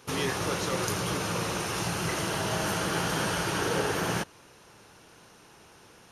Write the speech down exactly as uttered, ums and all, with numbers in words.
Meter clicks over to two.